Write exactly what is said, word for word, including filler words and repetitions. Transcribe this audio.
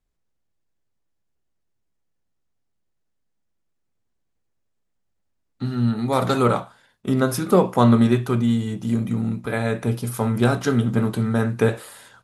Mm, guarda, allora, innanzitutto quando mi hai detto di, di un di un prete che fa un viaggio mi è venuto in mente